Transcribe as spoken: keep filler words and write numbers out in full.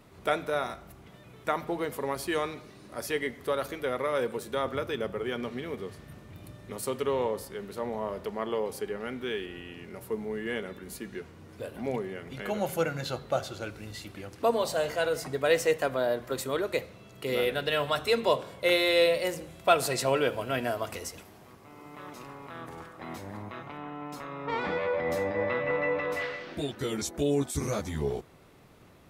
tanta, tan poca información hacía que toda la gente agarraba, depositaba plata y la perdía en dos minutos. Nosotros empezamos a tomarlo seriamente y nos fue muy bien al principio. Claro. Muy bien. ¿Y cómo fueron esos pasos al principio? Vamos a dejar, si te parece, esta para el próximo bloque, que vale. No tenemos más tiempo. Eh, es pausa y ya volvemos, no hay nada más que decir. Poker Sports Radio.